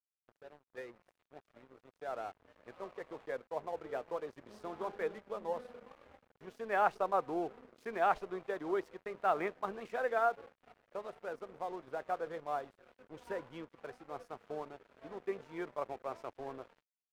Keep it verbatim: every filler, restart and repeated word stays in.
serão dez contínuos no Ceará. Então o que é que eu quero? Tornar obrigatória a exibição de uma película nossa, de um cineasta amador, cineasta do interior, esse que tem talento, mas não enxergado. Então nós precisamos valorizar cada vez mais um ceguinho que precisa de uma sanfona e não tem dinheiro para comprar uma sanfona.